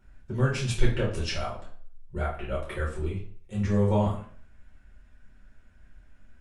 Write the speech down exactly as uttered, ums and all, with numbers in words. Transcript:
The merchants picked up the child, wrapped it up carefully, and drove on.